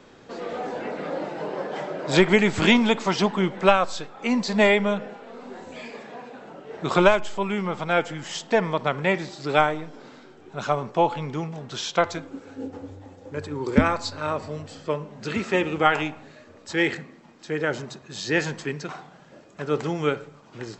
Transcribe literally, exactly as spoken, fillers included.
Dus ik wil u vriendelijk verzoeken uw plaatsen in te nemen. Uw geluidsvolume vanuit uw stem wat naar beneden te draaien. En dan gaan we een poging doen om te starten met uw raadsavond van drie februari tweeduizend zesentwintig. En dat doen we met het